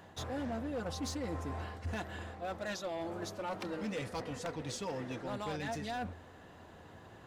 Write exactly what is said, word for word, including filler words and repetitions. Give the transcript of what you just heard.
Eh, ma è vero, si senti. Aveva preso un estratto del... Quindi hai fatto un sacco di soldi con no, no, quelle... Ne, ne ha...